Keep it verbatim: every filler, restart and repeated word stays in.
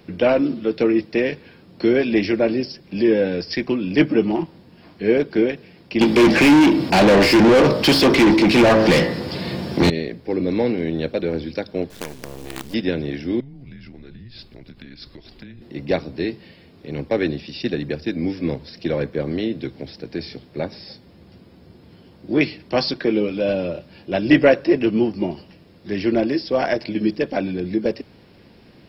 Donne l'autorité que les journalistes euh, circulent librement et que, qu'ils écrivent à leurs journaux tout ce qui, qui leur plaît. Mais pour le moment, il n'y a pas de résultat concret. Dans les dix derniers jours, les journalistes ont été escortés et gardés et n'ont pas bénéficié de la liberté de mouvement, ce qui leur est permis de constater sur place. Oui, parce que le, la, la liberté de mouvement des journalistes doit être limitée par la liberté.